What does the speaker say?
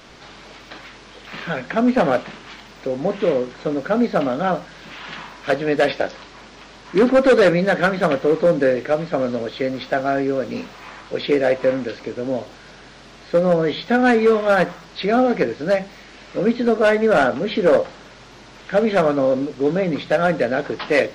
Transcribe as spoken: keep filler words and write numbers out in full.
神様ともっとその神様が始め出したということで、みんな神様と尊んで神様の教えに従うように教えられてるんですけども、その従いようが違うわけですね。お道の場合にはむしろ神様のご命に従うんじゃなくて、